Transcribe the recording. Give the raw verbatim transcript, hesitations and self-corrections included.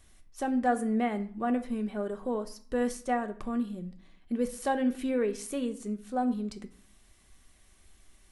Some dozen men, one of whom held a horse, burst out upon him, and with sudden fury seized and flung him to the